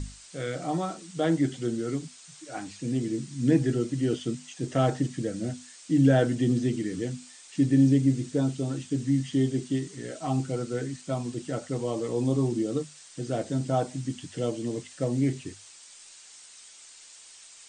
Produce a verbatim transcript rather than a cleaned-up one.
Ee, ama ben götüremiyorum. Yani işte ne bileyim nedir o biliyorsun işte tatil planı. İlla bir denize girelim. İşte denize girdikten sonra işte büyükşehirdeki e, Ankara'da, İstanbul'daki akrabalar onlara uğrayalım. E zaten tatil bitti. Trabzon'a vakit kalmıyor ki.